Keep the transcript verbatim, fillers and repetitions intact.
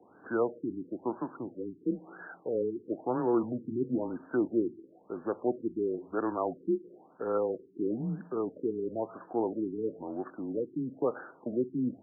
kreacije potrošačkog centra, poklonila ovoj multimedijalni C D za potrebe veronauke, školi, koja je naša škola vrlo vjerojatna u opštini Vlasovica, pogotovo